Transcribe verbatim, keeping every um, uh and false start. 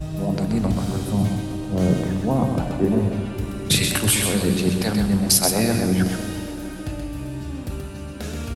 abandonné dans ma maison. Euh, tu vois, j'ai clôturé, j'ai terminé mon salaire et du coup,